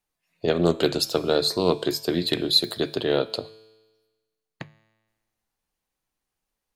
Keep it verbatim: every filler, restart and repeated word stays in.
Я вновь предоставляю слово представителю Секретариата.